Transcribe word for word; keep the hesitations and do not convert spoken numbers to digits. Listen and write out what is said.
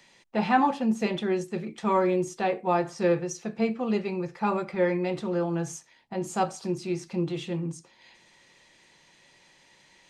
The Hamilton Centre is the Victorian statewide service for people living with co-occurring mental illness and substance use conditions.